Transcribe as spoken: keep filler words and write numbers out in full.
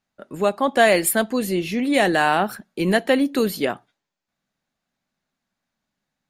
voit quant à elle s'imposer Julie Allard et Nathalie Tauziat.